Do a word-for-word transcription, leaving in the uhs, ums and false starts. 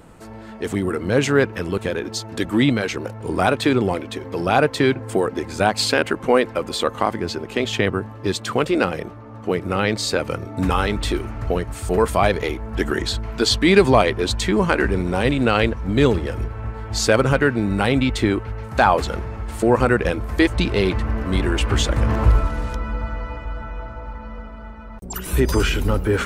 If we were to measure it and look at it, it's degree measurement, the latitude and longitude. The latitude for the exact center point of the sarcophagus in the King's Chamber is twenty-nine point nine seven nine two point four five eight degrees. The speed of light is two hundred ninety-nine million seven hundred ninety-two thousand four hundred fifty-eight meters per second. People should not be afraid.